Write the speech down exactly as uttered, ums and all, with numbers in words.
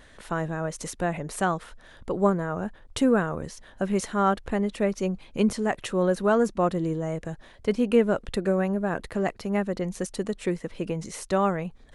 Five hours to spare himself, but one hour, two hours, of his hard, penetrating, intellectual as well as bodily labour did he give up to going about collecting evidence as to the truth of Higgins's story.